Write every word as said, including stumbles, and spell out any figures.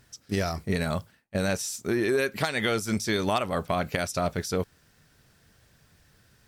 Yeah. You know, and that's, that kind of goes into a lot of our podcast topics. So